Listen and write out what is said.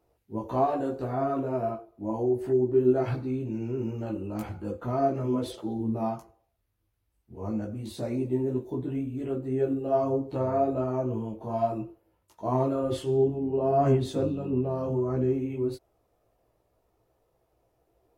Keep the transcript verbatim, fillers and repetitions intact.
وقال تعالى وأوفوا بالعهد إن العهد كان مسؤولا. وعن أبي سعيد الخدري رضي الله تعالى عنه قال قال رسول الله صلى الله عليه وسلم